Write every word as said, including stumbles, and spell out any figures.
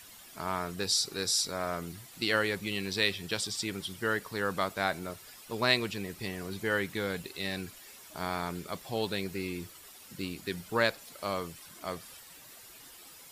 uh, this this um, the area of unionization. Justice Stevens was very clear about that, and the, the language in the opinion was very good in um, upholding the the the breadth of of